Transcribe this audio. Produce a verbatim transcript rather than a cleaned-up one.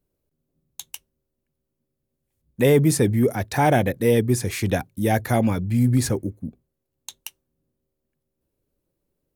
Ɗaya bisa biyu a tara da ɗaya bisa shida ya kama biyu bisa uku.